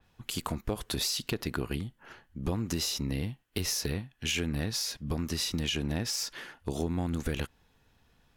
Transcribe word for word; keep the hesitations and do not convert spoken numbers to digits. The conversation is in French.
qui comporte six catégories: bande dessinée, essai, jeunesse, bande dessinée jeunesse, roman nouvelle